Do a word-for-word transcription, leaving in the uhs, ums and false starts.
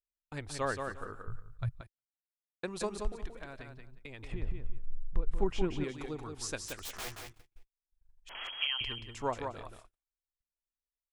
I am sorry, sorry for her. I, I, and was on the point of adding, and him, but fortunately a glimmer of sense restrained me. She came dry enough.